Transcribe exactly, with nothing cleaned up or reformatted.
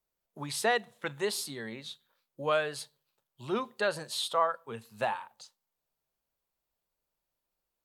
we said for this series was Luke doesn't start with that.